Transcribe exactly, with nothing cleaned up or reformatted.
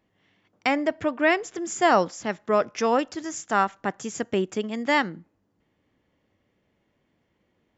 And the programmes themselves have brought joy to the staff participating in them.